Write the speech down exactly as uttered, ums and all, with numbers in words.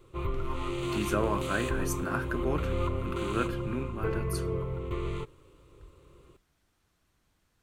Die Sauerei heißt Nachgeburt und gehört nun mal dazu.